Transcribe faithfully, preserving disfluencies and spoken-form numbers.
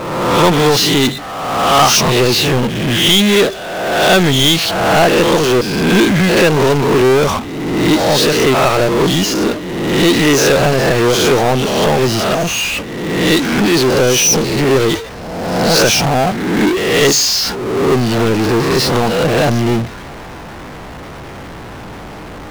游戏啊，也是lié à Munich, à l'étranger. Le bon couleur est encerclé par la police et les hommes à l'intérieur se rendent sans résistance et les otages sont libérés. Sachant que S, au niveau de la vidéo précédente, a amené